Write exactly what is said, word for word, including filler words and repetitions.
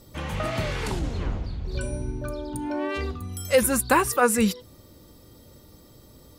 Es ist das, was ich